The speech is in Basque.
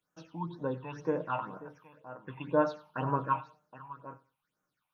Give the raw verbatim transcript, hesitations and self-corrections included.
Utz daitezke armak, efikaz armak hartzen.